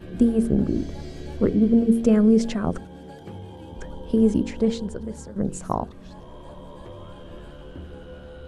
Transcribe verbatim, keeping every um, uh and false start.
These, indeed, were even in Stanley's childhood hazy traditions of this servants' hall.